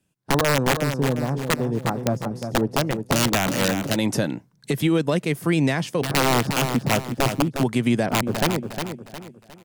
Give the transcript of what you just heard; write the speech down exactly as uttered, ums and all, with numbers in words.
Hello and welcome to the Nashville Daily Podcast. I'm Stuart Demick. And I'm Aaron Pennington. If you would like a free Nashville Predators hockey puck this week, we'll give you that opportunity.